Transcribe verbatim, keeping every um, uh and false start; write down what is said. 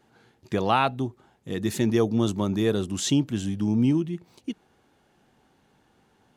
telado, é, defender algumas bandeiras do simples e do humilde. E